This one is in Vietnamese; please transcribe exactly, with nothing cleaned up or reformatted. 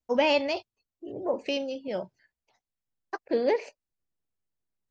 Ben ấy, những bộ phim như kiểu các thứ ấy.